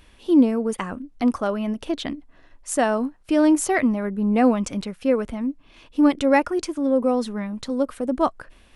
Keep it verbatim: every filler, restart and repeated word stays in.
he knew was out and Chloe in the kitchen. So, feeling certain there would be no one to interfere with him, he went directly to the little girl's room to look for the book.